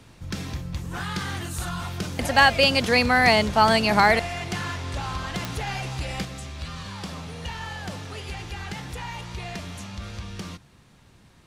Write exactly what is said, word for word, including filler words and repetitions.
It's about being a dreamer and following your heart.